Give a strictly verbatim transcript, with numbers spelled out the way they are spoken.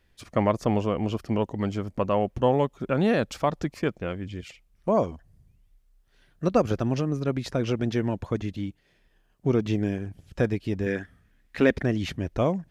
Końcówka marca, może, może w tym roku będzie wypadało prolog, a nie, czwartego kwietnia, widzisz. Wow. No dobrze, to możemy zrobić tak, że będziemy obchodzili urodziny wtedy, kiedy klepnęliśmy to,